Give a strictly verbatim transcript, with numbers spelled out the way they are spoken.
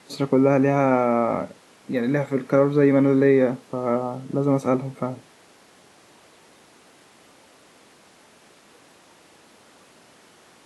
مصر كلها ليها يعني ليها في القرار زي ما أنا ليا، فلازم أسألهم فعلا.